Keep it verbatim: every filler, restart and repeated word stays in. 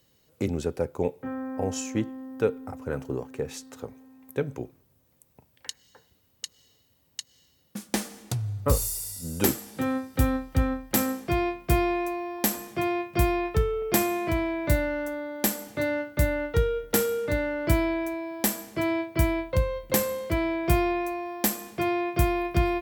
Et nous attaquons ensuite, après l'intro d'orchestre, tempo. un, deux.